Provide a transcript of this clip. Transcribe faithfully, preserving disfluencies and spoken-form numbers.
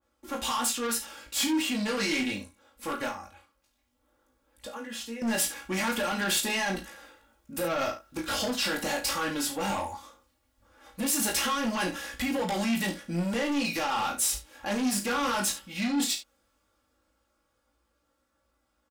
preposterous, too humiliating for God. To understand this, we have to understand the, the culture at that time as well. This is a time when people believed in many gods, and these gods used